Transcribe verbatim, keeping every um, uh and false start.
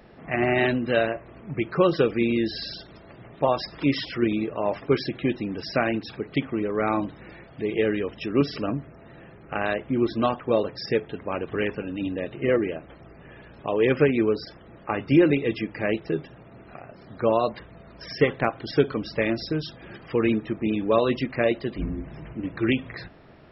And uh, because of his past history of persecuting the saints, particularly around the area of Jerusalem, uh, he was not well accepted by the brethren in that area. However, he was ideally educated. Uh, God set up the circumstances for him to be well educated in, in the Greek